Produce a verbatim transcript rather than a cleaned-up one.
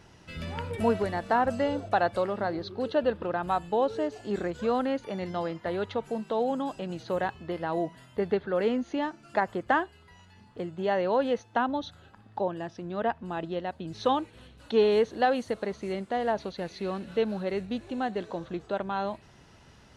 Muy buena tarde para todos los radioescuchas del programa Voces y Regiones en el noventa y ocho punto uno, emisora de la U. Desde Florencia, Caquetá, el día de hoy estamos con la señora Mariela Pinzón, que es la vicepresidenta de la Asociación de Mujeres Víctimas del Conflicto Armado